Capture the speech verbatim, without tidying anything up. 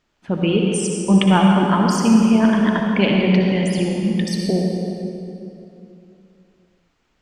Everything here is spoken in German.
Verbets und war vom Aussehen her eine abgeänderte Version des O.